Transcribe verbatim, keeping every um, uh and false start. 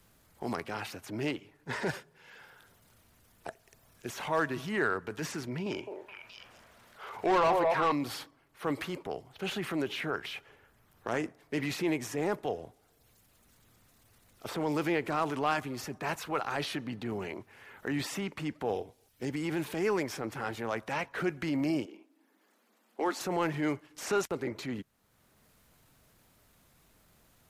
Oh my gosh, that's me. It's hard to hear, but this is me. Or it often comes from people, especially from the church, right? Maybe you see an example of someone living a godly life and you said, that's what I should be doing. Or you see people maybe even failing sometimes. And you're like, that could be me. Or it's someone who says something to you.